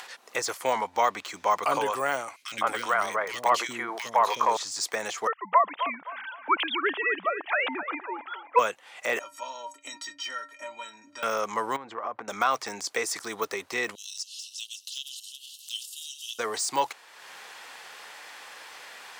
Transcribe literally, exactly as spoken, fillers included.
as a form of barbecue, barbacoa. Underground. Underground, Underground right. right. Barbecue, barbacoa, which is the Spanish word for barbecue, which is originated by the Taino people. But it evolved into jerk, and when the Maroons were up in the mountains, basically what they did was they were smoking.